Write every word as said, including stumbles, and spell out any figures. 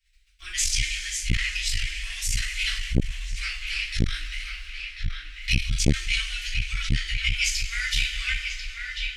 on a stimulus package that will also help grow the economy. People tell me all over the world that the biggest emerging market, emerging